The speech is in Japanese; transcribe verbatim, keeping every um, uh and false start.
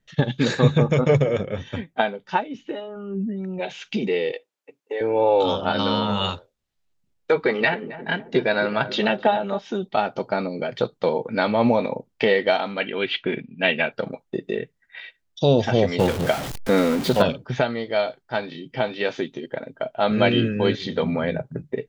あの、あの海鮮が好きで、でも、あの、あ特になん、なんていうかな、街中のスーパーとかのがちょっと生もの系があんまり美味しくないなと思ってて、ほうほう刺身ほうほとか、うん、ちょっう。とあの、はい。臭みが感じ、感じやすいというかなんか、あんうまり美味しいとーん。思えなくて。